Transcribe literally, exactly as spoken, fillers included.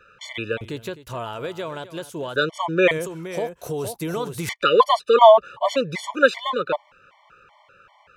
श्रीलंकेच्या थळाव्या जेवणांतल्या सुवादांचो मेळ हो खोसदिणो दिश्टावत आसतलो अशें दिसूंक नाशिल्लें म्हाका.